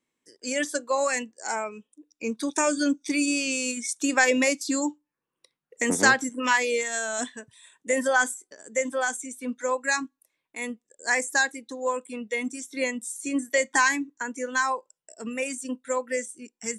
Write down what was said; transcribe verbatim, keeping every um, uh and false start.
years ago, and um, in two thousand three, Steve, I met you and mm-hmm. started my uh, dental ass- dental assisting program, and I started to work in dentistry, and since that time until now, amazing progress has